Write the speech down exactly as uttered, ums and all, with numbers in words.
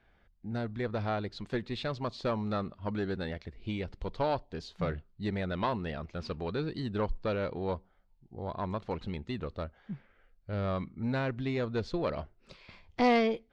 När blev det här liksom, för det känns som att sömnen har blivit en jäkligt het potatis för mm. gemene man egentligen, så både idrottare och, och annat folk som inte idrottar. Mm. Uh, när blev det så då? Uh,